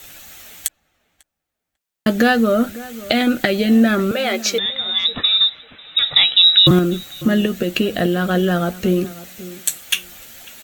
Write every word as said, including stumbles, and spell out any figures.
Agago en ayena me achi malupe ki alaga laga ping